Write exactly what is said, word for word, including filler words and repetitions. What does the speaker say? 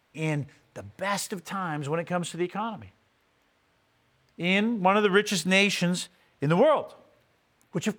in the best of times when it comes to the economy, in one of the richest nations in the world, which of